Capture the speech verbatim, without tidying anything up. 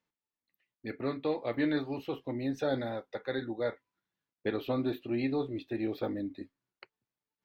De pronto, aviones rusos comienzan a atacar el lugar, pero son destruidos misteriosamente.